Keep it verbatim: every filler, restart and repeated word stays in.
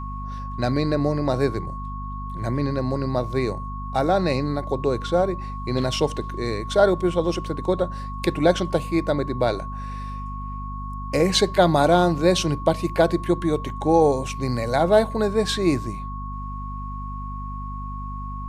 Να μην είναι μόνιμα δίδυμο. Να μην είναι μόνιμα δύο. Αλλά ναι, είναι ένα κοντό εξάρι, είναι ένα soft εξάρι, ο οποίος θα δώσει επιθετικότητα και τουλάχιστον ταχύτητα με την μπάλα. Ε, σε Καμαρά, αν δέσουν, υπάρχει κάτι πιο ποιοτικό στην Ελλάδα, έχουν δέσει ήδη.